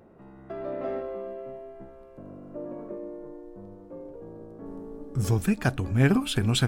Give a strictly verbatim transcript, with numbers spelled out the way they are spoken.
Δωδέκατο μέρος ενός